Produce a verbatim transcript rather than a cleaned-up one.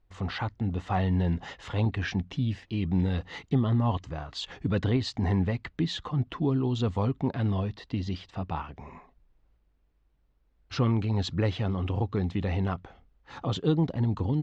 von schattenbefallenen fränkischen Tiefebene immer nordwärts, über Dresden hinweg, bis konturlose Wolken erneut die Sicht verbargen. Schon ging es blechern und ruckelnd wieder hinab. Aus irgendeinem Grund